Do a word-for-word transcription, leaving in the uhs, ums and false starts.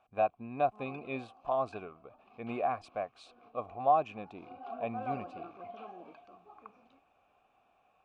that nothing is positive in the aspects of homogeneity and unity.